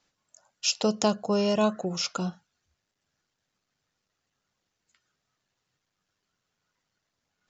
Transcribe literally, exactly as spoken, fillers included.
Что такое ракушка?